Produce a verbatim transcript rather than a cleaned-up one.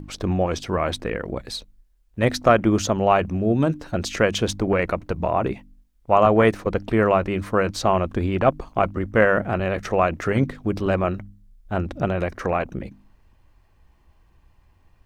to moisturize the airways. Next, I do some light movement and stretches to wake up the body. While I wait for the Clearlight infrared sauna to heat up, I prepare an electrolyte drink with lemon and an electrolyte mix.